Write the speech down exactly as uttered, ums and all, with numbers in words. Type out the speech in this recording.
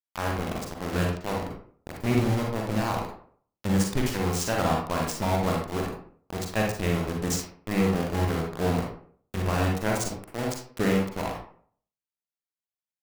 Eyeglass were red clover that made him look like an owl, and his picture was set off by a small white widow, which exhaled a disagreeable odor of oil, and by a dress of coarse gray cloth.